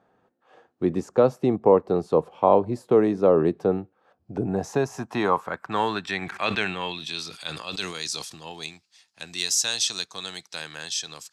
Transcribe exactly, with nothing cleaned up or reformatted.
We discussed the importance of how histories are written, the necessity of acknowledging other knowledges and other ways of knowing, and the essential economic dimension of